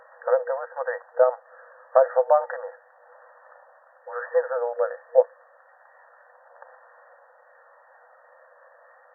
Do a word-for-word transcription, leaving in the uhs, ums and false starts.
РЕН-ТВ смотреть, там альфа-банками уже всех задолбали. О.